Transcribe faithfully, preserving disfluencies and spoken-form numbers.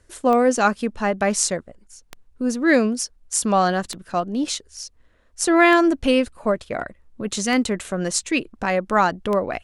The floor is occupied by servants, whose rooms, small enough to be called niches, surround the paved courtyard, which is entered from the street by a broad doorway.